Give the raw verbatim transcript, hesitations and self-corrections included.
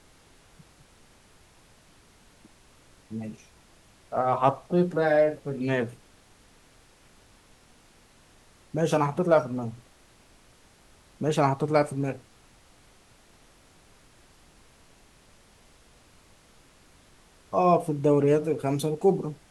ماشي. آه، حطيت لاعب في دماغي. ماشي، انا حطيت لاعب في دماغي. ماشي، انا حطيت لاعب في دماغي. اه، في الدوريات الخمسة الكبرى.